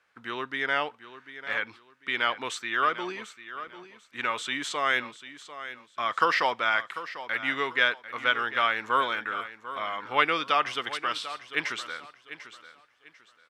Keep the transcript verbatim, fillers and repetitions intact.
Bueller being out, Bueller being out and Bueller being, being out most of the year, I believe. Most of the year, I believe. You know, so you sign, you know, so you sign uh, Kershaw back, uh, Kershaw and you go get a veteran guy in Verlander, um, who I know the Dodgers have expressed interest in.